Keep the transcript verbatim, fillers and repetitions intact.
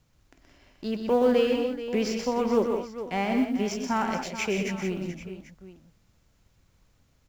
Ebole, Bristol Road, and Vista Exchange Green.